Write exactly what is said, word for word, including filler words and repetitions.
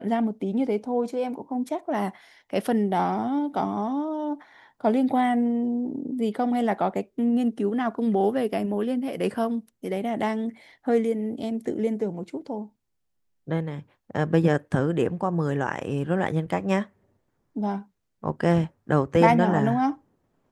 ra một tí như thế thôi, chứ em cũng không chắc là cái phần đó có có liên quan gì không, hay là có cái nghiên cứu nào công bố về cái mối liên hệ đấy không, thì đấy là đang hơi liên em tự liên tưởng một chút thôi. Đây này, à, bây giờ thử điểm qua mười loại rối loạn nhân cách nhé. Vâng. Ok, đầu ba tiên đó nhóm đúng là không?